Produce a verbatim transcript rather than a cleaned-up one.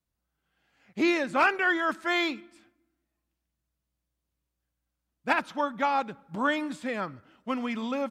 He is under your feet. That's where God brings him when we live